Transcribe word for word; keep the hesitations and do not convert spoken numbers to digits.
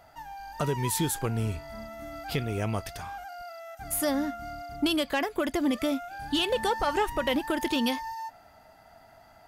அதை மிஸ்யூஸ் பண்ணி என்னை ஏமாத்திட்டான். சார், நீங்க கடன் கொடுத்தவனுக்கு என்னைக்கோ பவர் ஆஃப் பட்டனை கொடுத்துட்டீங்க.